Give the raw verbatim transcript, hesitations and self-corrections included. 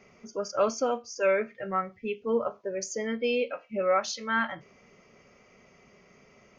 This was also observed among people of the vicinity of Hiroshima and